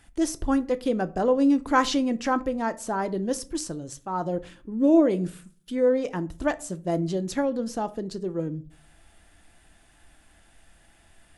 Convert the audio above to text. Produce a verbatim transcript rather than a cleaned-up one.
At this point there came a bellowing and crashing and tramping outside, and Miss Priscilla's father, roaring fury and threats of vengeance, hurled himself into the room.